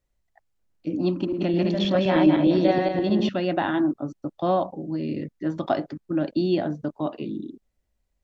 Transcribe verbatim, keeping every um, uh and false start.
يمكن اتكلمت شوية عن العيلة، اتكلمت شوية بقى عن الأصدقاء، وأصدقاء الطفولة إيه، أصدقاء